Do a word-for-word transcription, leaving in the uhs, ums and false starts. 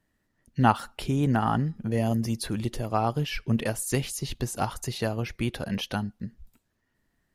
Nach Keenan wären sie zu literarisch und erst sechzig bis achtzig Jahre später entstanden.